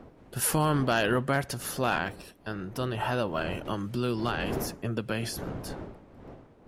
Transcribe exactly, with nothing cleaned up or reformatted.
Performed by Roberta Flack and Donny Hathaway on Blue Light in the Basement.